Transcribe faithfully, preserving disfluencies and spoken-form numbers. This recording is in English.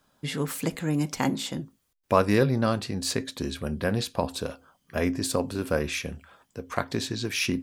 usual flickering attention. By the early nineteen sixties, when Dennis Potter made this observation, the practices of sheep